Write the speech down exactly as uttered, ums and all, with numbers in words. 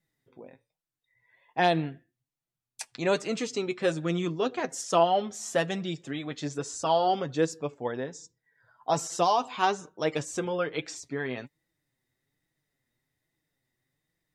with. And, you know, it's interesting because when you look at Psalm seventy-three, which is the psalm just before this, Asaph has like a similar experience.